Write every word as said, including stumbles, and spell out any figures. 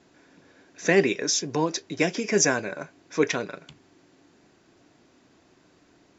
Thaddeus bought Yakikazana for Channa.